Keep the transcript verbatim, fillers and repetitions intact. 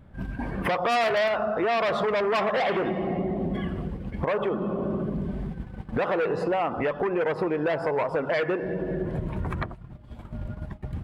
فقال يا رسول الله اعدل. رجل دخل الإسلام يقول لرسول الله صلى الله عليه وسلم اعدل.